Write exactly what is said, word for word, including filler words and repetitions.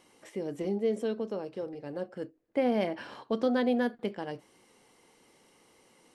癖は全然そういうことが興味がなくって、大人になってから